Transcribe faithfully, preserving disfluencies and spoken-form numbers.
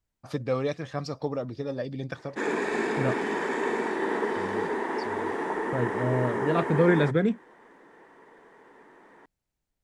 في الدوريات الخمسه الكبرى قبل كده اللعيب اللي انت اخترته؟ لا. تمام سؤال. طيب آه بيلعب في الدوري الاسباني؟